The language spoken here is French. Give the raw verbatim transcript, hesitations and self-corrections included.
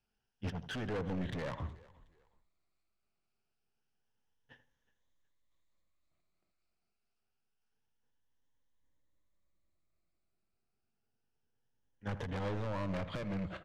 Ils ont tous les deux la bombe nucléaire. Non, t'as bien raison, hein, mais après, même